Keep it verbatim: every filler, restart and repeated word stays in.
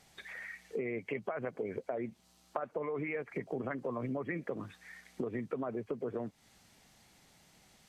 Eh, ¿Qué pasa? Pues hay patologías que cursan con los mismos síntomas. Los síntomas de esto pues son